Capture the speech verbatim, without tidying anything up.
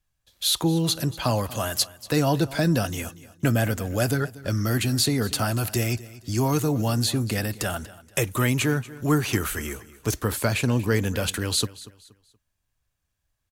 Schools and power plants, they all depend on you. No matter the weather, emergency, or time of day, you're the ones who get it done. At Grainger, we're here for you with professional-grade industrial support.